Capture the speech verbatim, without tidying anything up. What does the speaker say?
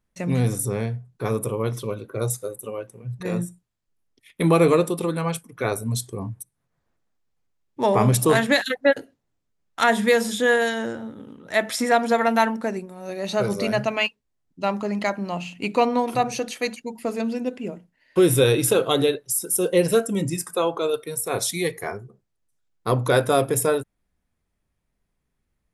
Isso é muito Mas é, casa, trabalho, trabalho, casa, casa, trabalho, trabalho, casa. bom. Embora agora estou a trabalhar mais por casa, mas pronto. Pá, mas Bom, às estou. ve- às ve- às vezes, eh, é precisamos de abrandar um bocadinho. Esta Pois rotina é. também dá um bocadinho cabo de nós. E quando não estamos satisfeitos com o que fazemos, ainda pior. Pois é, isso, é- olha, se- se- era exatamente isso que estava há um bocado a pensar. Cheguei a casa, há um bocado estava a pensar